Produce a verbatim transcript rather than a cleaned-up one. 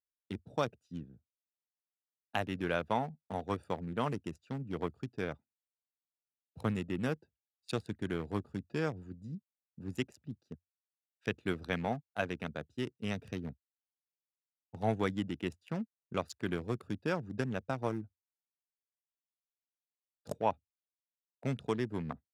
et proactive. Allez de l'avant en reformulant les questions du recruteur. Prenez des notes sur ce que le recruteur vous dit, vous explique. Faites-le vraiment avec un papier et un crayon. Renvoyez des questions lorsque le recruteur vous donne la parole. trois. Contrôlez vos mains.